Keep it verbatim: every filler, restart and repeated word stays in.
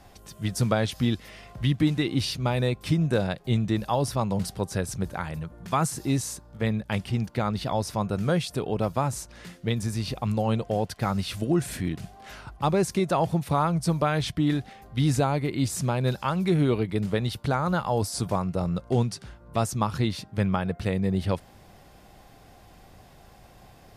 Wie zum Beispiel, wie binde ich meine Kinder in den Auswanderungsprozess mit ein? Was ist, wenn ein Kind gar nicht auswandern möchte oder was, wenn sie sich am neuen Ort gar nicht wohlfühlen? Aber es geht auch um Fragen zum Beispiel, wie sage ich es meinen Angehörigen, wenn ich plane auszuwandern? Und was mache ich, wenn meine Pläne nicht auf